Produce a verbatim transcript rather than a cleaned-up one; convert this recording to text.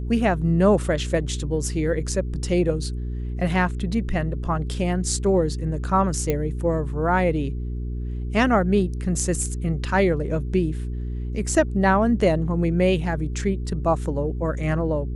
We have no fresh vegetables here except potatoes, and have to depend upon canned stores in the commissary for a variety. And our meat consists entirely of beef, except now and then when we may have a treat to buffalo or antelope.